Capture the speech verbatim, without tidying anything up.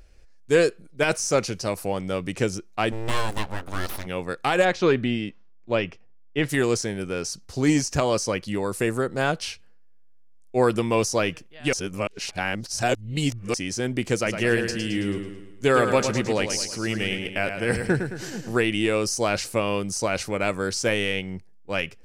That that's such a tough one though, because I know that we're glossing over. I'd actually be like, if you're listening to this, please tell us like your favorite match or the most like yeah. times have me this season, because I guarantee you there are a bunch of people like screaming at their radio slash phone slash whatever saying like,